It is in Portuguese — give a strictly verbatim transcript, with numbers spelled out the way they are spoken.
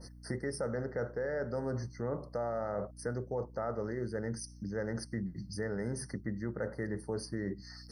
Fiquei sabendo que até Donald Trump está sendo cotado ali, o Zelensky, Zelensky, Zelensky pediu para que ele fosse